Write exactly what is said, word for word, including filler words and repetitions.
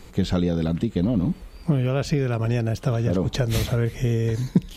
que salía del Antique, ¿no? ¿no? Bueno, yo a las seis de la mañana estaba ya claro. escuchando, saber qué,